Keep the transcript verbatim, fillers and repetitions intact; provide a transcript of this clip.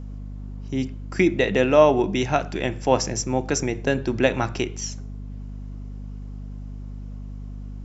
He quipped that the law would be hard to enforce and smokers may turn to black markets